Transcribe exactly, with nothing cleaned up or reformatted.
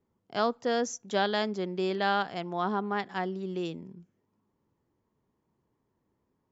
Altez, Jalan Jendela and Mohamed Ali Lane